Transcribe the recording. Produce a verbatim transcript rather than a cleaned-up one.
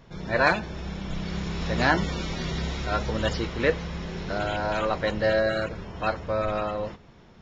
merah dengan uh, kombinasi kulit uh, lavender, purple,